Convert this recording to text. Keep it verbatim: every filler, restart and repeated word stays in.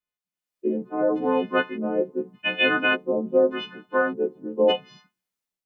The entire world recognized it, and international observers confirmed its results.